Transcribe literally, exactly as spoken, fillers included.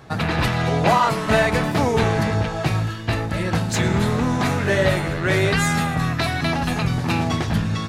One-legged fool in a two-legged race.